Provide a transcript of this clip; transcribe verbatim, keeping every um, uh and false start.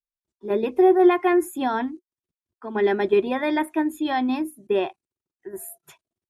La letra de la canción, como la mayoría de las canciones de St.